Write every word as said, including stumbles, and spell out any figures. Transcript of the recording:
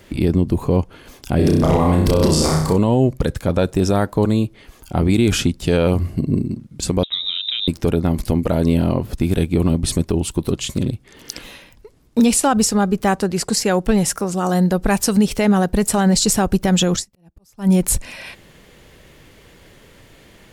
jednoducho aj parlament do zákonov, predkladať tie zákony a vyriešiť soba, ktoré nám v tom bránia v tých regiónoch, aby sme to uskutočnili. Nechcela by som, aby táto diskusia úplne sklzla len do pracovných tém, ale predsa len ešte sa opýtam, že už si teda poslanec